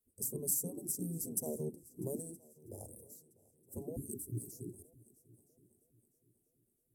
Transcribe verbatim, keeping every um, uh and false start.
is from a sermon series entitled Money Matters. For more information,